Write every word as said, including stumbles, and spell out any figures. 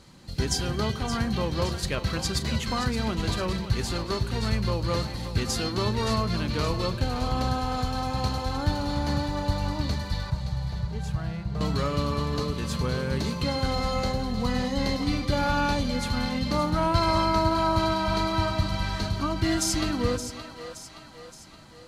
It's a road called Rainbow Road. It's got Princess Peach, Mario, and the Toad. It's a road called Rainbow Road. It's a road we're all gonna go. We'll go. It's Rainbow Road. It's where you go when you die. It's Rainbow Road. Oh, this it was.